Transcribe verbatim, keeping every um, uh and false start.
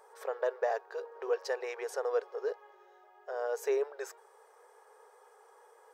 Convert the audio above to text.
Front and back dual channel A B S ആണ് വരുന്നത്. Same disk